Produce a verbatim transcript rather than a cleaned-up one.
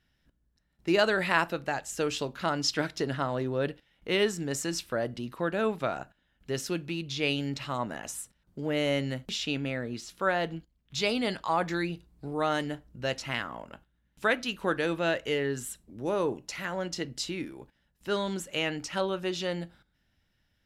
The other half of that social construct in Hollywood is Missus Fred de Cordova. This would be Jane Thomas. When she marries Fred, Jane and Audrey run the town. Fred de Cordova is, whoa, talented too. Films and television.